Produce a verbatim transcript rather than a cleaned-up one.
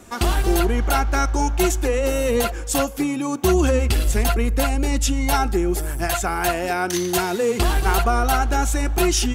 Ouro e prata conquistei, sou filho do rei, sempre temente a Deus, essa é a minha lei. Na balada sempre chique,